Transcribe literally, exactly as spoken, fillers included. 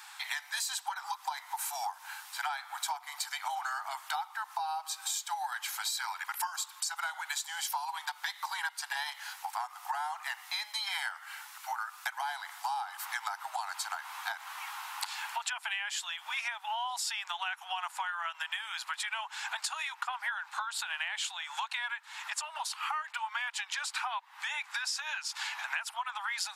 And this is what it looked like before. Tonight, we're talking to the owner of Doctor Bob's Storage Facility. But first, seven Eyewitness News following the big cleanup today, both on the ground and in the air. Reporter Ed Riley, live in Lackawanna tonight. Ed. Well, Jeff and Ashley, we have all seen the Lackawanna fire on the news, but you know, until you come here in person and actually look at it, it's almost hard to imagine just how big this is. And that's one of the reasons